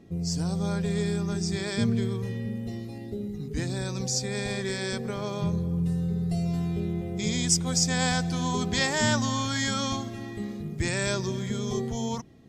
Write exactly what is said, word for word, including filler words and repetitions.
Завалила землю белым серебром, и сквозь эту белую, белую пургу